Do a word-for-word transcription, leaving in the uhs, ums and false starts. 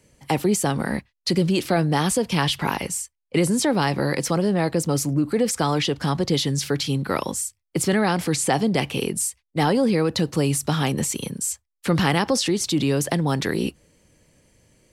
every summer to compete for a massive cash prize. It isn't Survivor, it's one of America's most lucrative scholarship competitions for teen girls. It's been around for seven decades. Now you'll hear what took place behind the scenes. From Pineapple Street Studios and Wondery,